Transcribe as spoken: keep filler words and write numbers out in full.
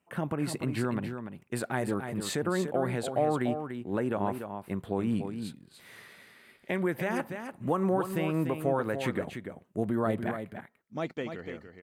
companies, companies in, Germany in Germany is either, is either considering, considering or has, or has already, already laid off, laid off employees. employees. And with, and that, with that, one more, one thing, more thing before I let you go. Let you go. We'll be right, we'll back. Be right back. Mike Baker, Mike Baker here. here.